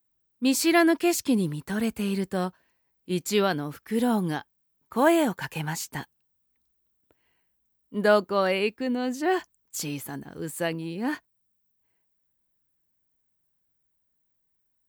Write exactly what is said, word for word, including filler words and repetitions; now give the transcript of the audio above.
見知らぬ景色に見とれていると、一羽のフクロウが声をかけました。どこへ行くのじゃ、小さなウサギや。